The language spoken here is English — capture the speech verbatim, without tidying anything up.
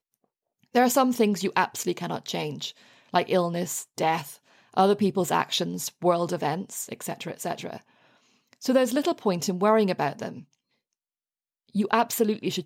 There are some things you absolutely cannot change, like illness, death, other people's actions, world events, et cetera, et cetera. So there's little point in worrying about them. You absolutely should